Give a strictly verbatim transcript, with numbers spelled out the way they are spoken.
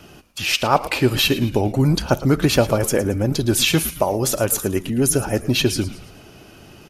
Die Stabkirche in Borgund hat möglicherweise Elemente des Schiffbaus als religiöse heidnische Symbolik.